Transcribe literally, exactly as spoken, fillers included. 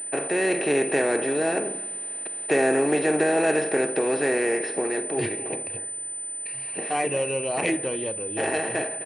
Aparte de que te va a ayudar, te dan un millón de dólares, pero todo se expone al público. Ay, no, no, no, ay, no, ya no, ya no.